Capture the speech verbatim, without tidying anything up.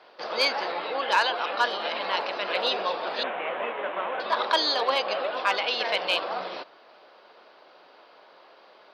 لازم نقول على الأقل إحنا كفنانين موجودين، ده أقل واجب على أي فنان.